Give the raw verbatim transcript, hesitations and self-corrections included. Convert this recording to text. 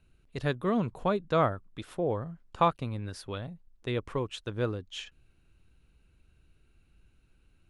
It had grown quite dark before, talking in this way, they approached the village.